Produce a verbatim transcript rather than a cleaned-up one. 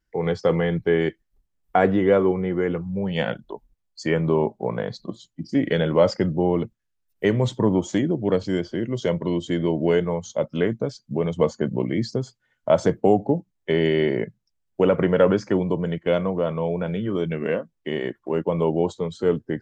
honestamente ha llegado a un nivel muy alto, siendo honestos. Y sí, en el básquetbol hemos producido, por así decirlo, se han producido buenos atletas, buenos basquetbolistas. Hace poco eh, fue la primera vez que un dominicano ganó un anillo de N B A, que fue cuando Boston Celtics